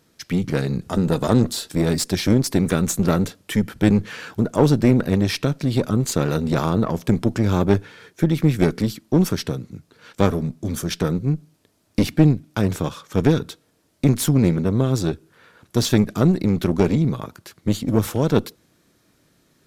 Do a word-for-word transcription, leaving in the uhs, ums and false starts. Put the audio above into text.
Spieglein an der Wand, wer ist der Schönste im ganzen Land Typ bin und außerdem eine stattliche Anzahl an Jahren auf dem Buckel habe, fühle ich mich wirklich unverstanden. Warum unverstanden? Ich bin einfach verwirrt, in zunehmendem Maße. Das fängt an im Drogeriemarkt. Mich überfordert